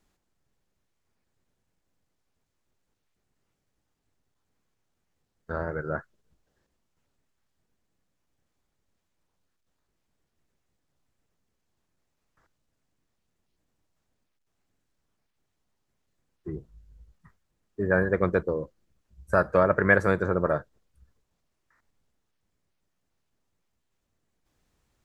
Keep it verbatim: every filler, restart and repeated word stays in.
Ah, es verdad. Sí. Sí, ya te conté todo. O sea, toda la primera, segunda y tercera temporada.